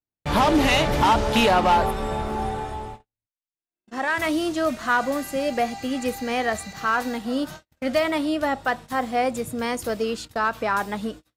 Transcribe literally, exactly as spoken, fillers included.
हम हैं आपकी आवाज। भरा नहीं जो भावों से बहती जिसमें रसधार नहीं, हृदय नहीं वह पत्थर है जिसमें स्वदेश का प्यार नहीं।